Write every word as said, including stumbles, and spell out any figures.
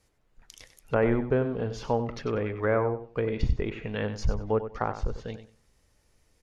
Lyubim is home to a railway station and some wood processing.